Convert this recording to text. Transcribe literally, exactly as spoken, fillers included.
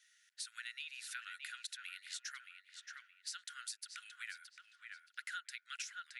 So when a needy fellow comes to me in his trouble, sometimes it's a poor widow. I can't take much from them.